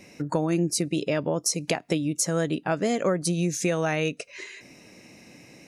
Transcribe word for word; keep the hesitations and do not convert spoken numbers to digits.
going to be able to get the utility of it? Or do you feel like